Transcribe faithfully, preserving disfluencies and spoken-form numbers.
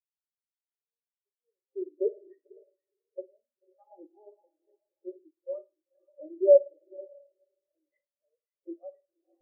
See, this is the someone else is important, and yet, in order to